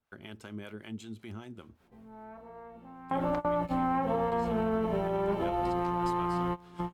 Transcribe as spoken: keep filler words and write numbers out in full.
antimatter engines behind them.